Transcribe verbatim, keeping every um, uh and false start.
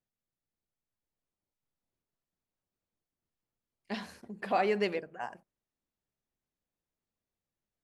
Un caballo de verdad.